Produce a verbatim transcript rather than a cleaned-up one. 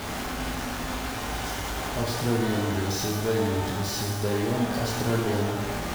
Австралиан воссоздаем, воссоздаем Австралиан.